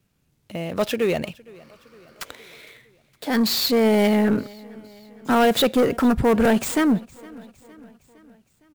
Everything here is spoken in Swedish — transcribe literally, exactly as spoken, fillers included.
Eh, vad tror du, Jenny? Kanske... Ja, jag försöker komma på bra exempel.